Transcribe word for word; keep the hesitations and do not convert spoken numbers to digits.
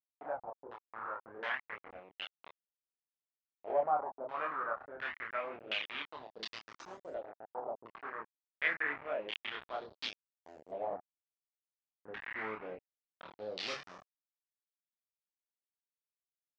Obama reclamó la liberación del Estado de Israel como precondición para resolver las tensiones entre Israel y los palestinos. Make sure that they're listening.